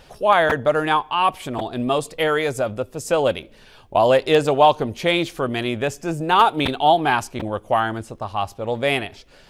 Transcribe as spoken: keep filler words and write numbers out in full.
required but are now optional in most areas of the facility. While it is a welcome change for many, this does not mean all masking requirements at the hospital vanish.